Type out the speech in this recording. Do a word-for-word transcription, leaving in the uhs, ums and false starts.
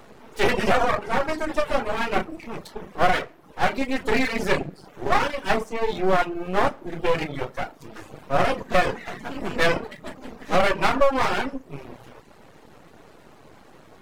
Alright, I'll give you three reasons why I say you are not repairing your car. Alright, tell. tell. Alright, number one,